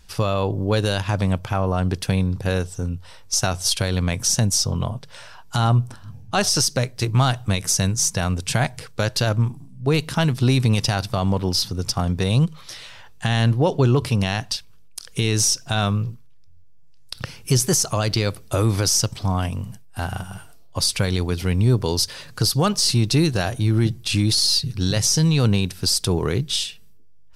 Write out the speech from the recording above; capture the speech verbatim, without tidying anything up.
for whether having a power line between Perth and South Australia makes sense or not. Um, I suspect it might make sense down the track, but um, we're kind of leaving it out of our models for the time being. And what we're looking at is um, is this idea of oversupplying uh, Australia with renewables, because once you do that, you reduce, lessen your need for storage,